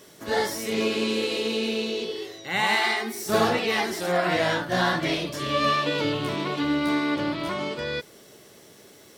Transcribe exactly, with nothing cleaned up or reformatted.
The seed, and so began the story of the Métis.